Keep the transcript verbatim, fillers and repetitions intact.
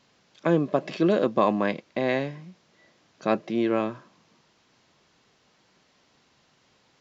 I am particular about my Air Karthira